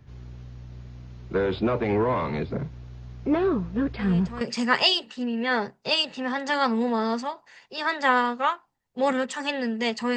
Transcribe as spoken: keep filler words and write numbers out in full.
There's nothing wrong, is there? No, no, Tom. 제가 A팀이면 A팀의 환자가 너무 많아서 이 환자가 뭐를 요청했는데 저희